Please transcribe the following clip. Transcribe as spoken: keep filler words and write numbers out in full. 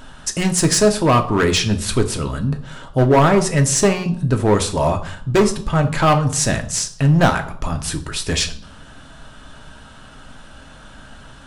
In successful operation in Switzerland, a wise and sane divorce law based upon common sense and not upon superstition.